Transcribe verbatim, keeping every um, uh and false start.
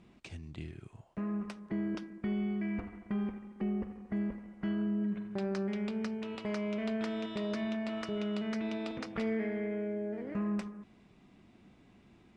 can do.